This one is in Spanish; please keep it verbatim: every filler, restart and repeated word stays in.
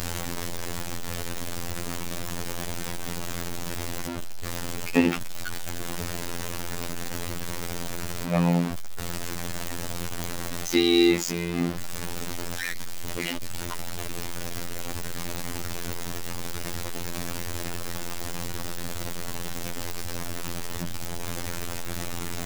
Okay. No. Sí, sí.